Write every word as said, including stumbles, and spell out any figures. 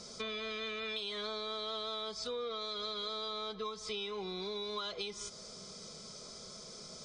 من سندس وإستبرق